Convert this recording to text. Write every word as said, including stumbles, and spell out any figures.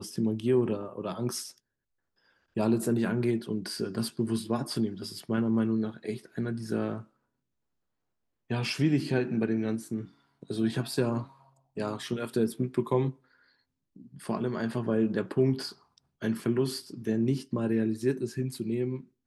was Thema Gier oder, oder Angst ja letztendlich angeht und äh, das bewusst wahrzunehmen. Das ist meiner Meinung nach echt einer dieser ja, Schwierigkeiten bei dem Ganzen. Also ich habe es ja, ja schon öfter jetzt mitbekommen, vor allem einfach, weil der Punkt, ein Verlust, der nicht mal realisiert ist, hinzunehmen,